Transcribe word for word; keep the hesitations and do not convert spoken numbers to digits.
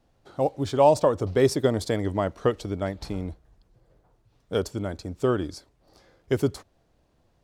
We should all start with a basic understanding of my approach to the nineteen uh, to the nineteen thirties. If the